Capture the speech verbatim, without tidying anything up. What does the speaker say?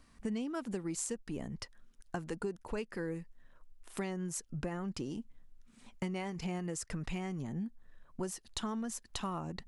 The name of the recipient of the good Quaker friend's bounty and Aunt Hannah's companion was Thomas Todd,